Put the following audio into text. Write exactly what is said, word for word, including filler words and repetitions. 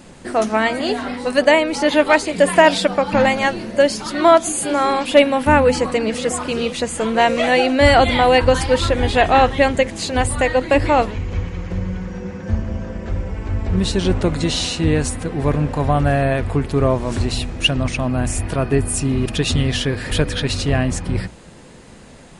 Chowani, bo wydaje mi się, że właśnie te starsze pokolenia dość mocno przejmowały się tymi wszystkimi przesądami. No i my od małego słyszymy, że o, piątek trzynastego pechowy. Myślę, że to gdzieś jest uwarunkowane kulturowo, gdzieś przenoszone z tradycji wcześniejszych, przedchrześcijańskich.